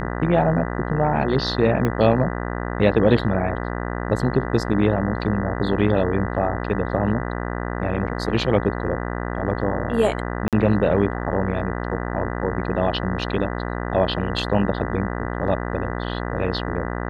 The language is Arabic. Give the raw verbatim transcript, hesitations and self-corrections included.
تيجي على نفسِك معلش يعني فاهمة، هي هتبقى رخمة أنا عارف، بس ممكن تتصلي بيها، ممكن تزوريها لو ينفع كده فاهمة، يعني ما تخسريش علاقتكم لأ، علاقة هي تكون جامدة أوي حرام يعني تروح على الفاضي كده وعشان مشكلة أو عشان الشيطان دخل بينكم، فلأ بلاش، بلاش بجد.